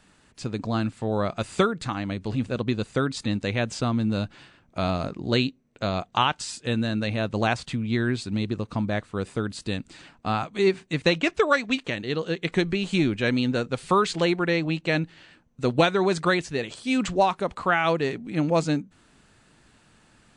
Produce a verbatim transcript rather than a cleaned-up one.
to the Glen for a, a third time. I believe that'll be the third stint. They had some in the uh, late uh, aughts, and then they had the last two years, and maybe they'll come back for a third stint. Uh, if if they get the right weekend, it'll it could be huge. I mean, the the first Labor Day weekend, the weather was great, so they had a huge walk-up crowd. It, it wasn't